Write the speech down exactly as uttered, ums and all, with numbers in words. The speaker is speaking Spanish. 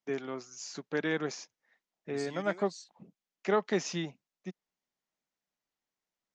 de los superhéroes. ¿De Eh, no me acuerdo, Universe? creo que sí.